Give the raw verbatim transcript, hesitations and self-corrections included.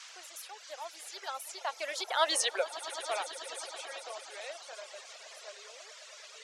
Position qui rend visible un site archéologique invisible. Voilà.